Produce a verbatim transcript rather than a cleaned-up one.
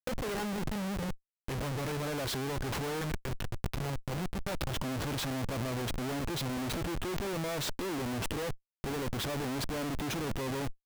En cuanto a Rey Varela, aseguró que fue política tras conocerse en la tabla de estudiantes en el instituto y que además él demostró todo lo que sabe en este ámbito y sobre todo